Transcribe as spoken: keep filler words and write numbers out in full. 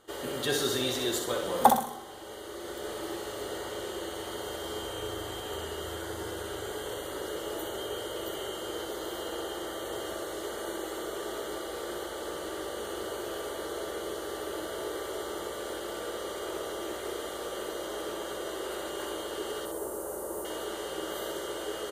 just as easy as Squidward.